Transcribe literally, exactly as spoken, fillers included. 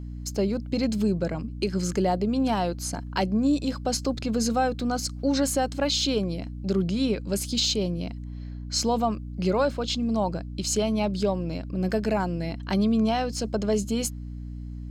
встают перед выбором, их взгляды меняются. Одни их поступки вызывают у нас ужас и отвращение, другие – восхищение. Словом, героев очень много, и все они объемные, многогранные. Они меняются под воздействием